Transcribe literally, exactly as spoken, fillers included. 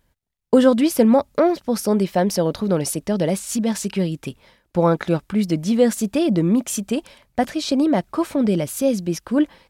Aujourd'hui, seulement onze pour cent des femmes se retrouvent dans le secteur de la cybersécurité. Pour inclure plus de diversité et de mixité, Patrice Chelim a cofondé la C S B School,